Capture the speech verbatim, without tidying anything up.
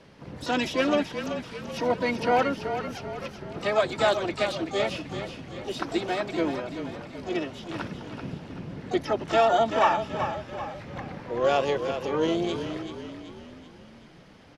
Sonny Schindler, Sure Thing Charter. Tell you what, you guys want to catch some fish? This is the man to go with. Look at this. Big Triple Tail on fly. We're out here for three.